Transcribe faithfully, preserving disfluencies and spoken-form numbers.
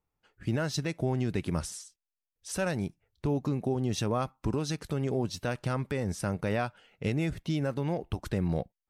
フィナンシェで購入できます。さらに、トークン購入者はプロジェクトに応じたキャンペーン参加や エヌエフティー などの特典も、